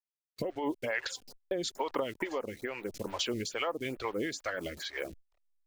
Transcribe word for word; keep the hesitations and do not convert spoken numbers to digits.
Phobos X es otra activa región de formación estelar dentro de esta galaxia.